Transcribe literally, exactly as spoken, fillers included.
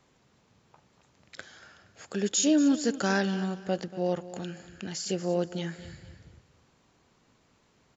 включи музыкальную подборку на сегодня